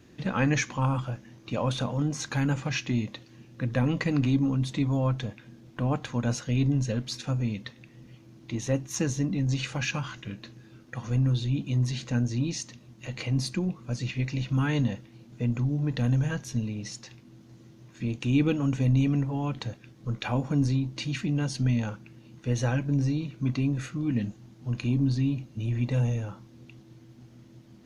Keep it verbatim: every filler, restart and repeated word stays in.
Eine Sprache, die außer uns keiner versteht. Gedanken geben uns die Worte, dort, wo das Reden selbst verweht. Die Sätze sind in sich verschachtelt, doch wenn du sie in sich dann siehst, erkennst du, was ich wirklich meine, wenn du mit deinem Herzen liest. Wir geben und wir nehmen Worte und tauchen sie tief in das Meer. Wir salben sie mit den Gefühlen und geben sie nie wieder her.